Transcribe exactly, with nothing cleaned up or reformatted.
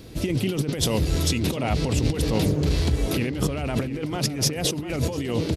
cien kilos de peso, sin Cora, por supuesto. Quiere mejorar, aprender más y desea subir al podio.